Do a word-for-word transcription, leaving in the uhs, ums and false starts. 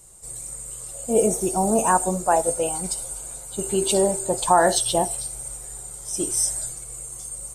It is the only album by the band to feature guitarist Jeff Cease.